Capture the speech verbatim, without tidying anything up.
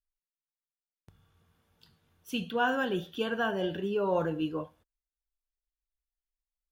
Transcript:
Situado a la izquierda del río Órbigo.